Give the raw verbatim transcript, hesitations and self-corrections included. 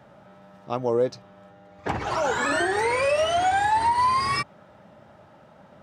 I'm worried.